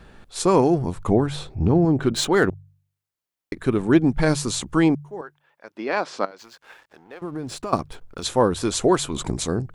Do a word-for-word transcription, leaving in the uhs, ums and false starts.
So, of course, no one could swear to it. It could have ridden past the Supreme Court at the ass sizes and never been stopped, as far as this horse was concerned.